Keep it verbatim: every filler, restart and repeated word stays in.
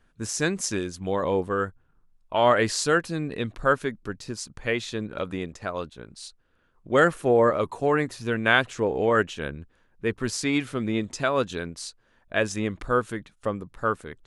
The senses, moreover, are a certain imperfect participation of the intelligence. Wherefore, according to their natural origin, they proceed from the intelligence as the imperfect from the perfect.